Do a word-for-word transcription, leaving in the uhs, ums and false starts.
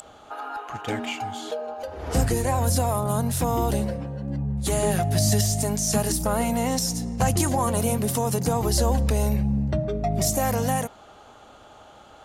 Productions. Look at how it's all unfolding. Yeah, persistence at its finest. Like you wanted in before the door was open. Instead of letting